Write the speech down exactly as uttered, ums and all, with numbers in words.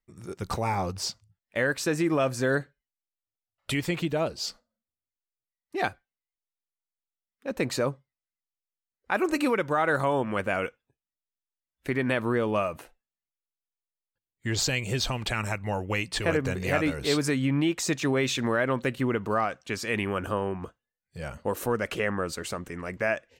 the, the clouds. Eric says he loves her. Do you think he does? Yeah. I think so. I don't think he would have brought her home without it if he didn't have real love. You're saying his hometown had more weight to had it a, than the others. A, it was a unique situation where I don't think he would have brought just anyone home. Yeah. Or for the cameras or something like that.